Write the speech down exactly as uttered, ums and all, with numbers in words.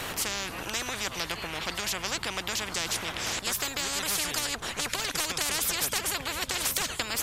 Це неймовірна допомога, дуже велика, ми дуже вдячні. Jestem Białorusinką i Polką teraz, już tak z obywatelstwem.